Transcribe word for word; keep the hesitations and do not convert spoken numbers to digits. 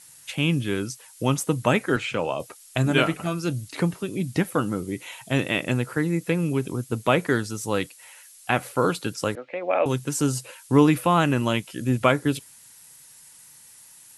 changes once the bikers show up, and then yeah. it becomes a completely different movie. And, and and the crazy thing with with the bikers is like, at first it's like, okay, wow, like this is really fun, and like these bikers